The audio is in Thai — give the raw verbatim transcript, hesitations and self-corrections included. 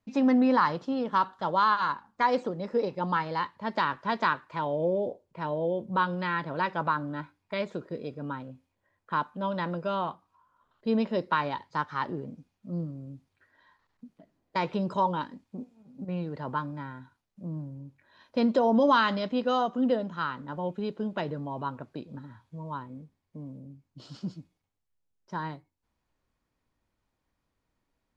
จริงๆมันมีหลายที่ครับแต่ว่าใกล้สุดนี่คือเอกมัยละถ้าจากถ้าจากแถวแถวบางนาแถวลาดกระบังนะใกล้สุดคือเอกมัยครับนอกนั้นมันก็พี่ไม่เคยไปอ่ะสาขาอื่นอืมแต่คิงคองอ่ะมีอยู่แถวบางนาอืมเทนโจเมื่อวานเนี้ยพี่ก็เพิ่งเดินผ่านนะเพราะพี่เพิ่งไปเดอะมอลล์บางกะปิมาเมื่อวานอืมใช่